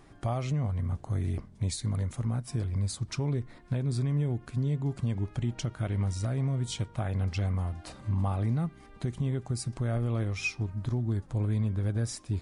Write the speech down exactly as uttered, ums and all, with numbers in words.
pažnju onima koji nisu imali informacije ili nisu čuli na jednu zanimljivu knjigu, knjigu priča Karima Zaimovića, Tajna džema od malina. To je knjiga koja se pojavila još u drugoj polovini devedesetih